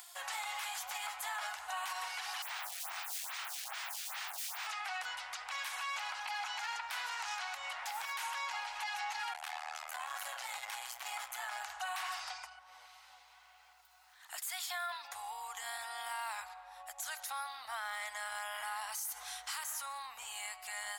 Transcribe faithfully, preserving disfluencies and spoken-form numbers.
Als ich am Boden lag, erdrückt von meiner Last, hast du mir gedacht.